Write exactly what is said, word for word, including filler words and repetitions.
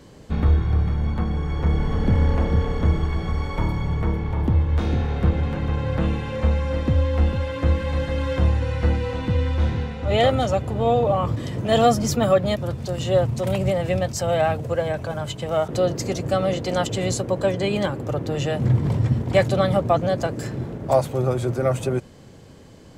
Jedeme za Kubou a nervózní jsme hodně, protože to nikdy nevíme, co, jak bude, jaká návštěva. To vždycky říkáme, že ty návštěvy jsou pokaždé jinak, protože jak to na něho padne, tak... A aspoň, že ty návštěvy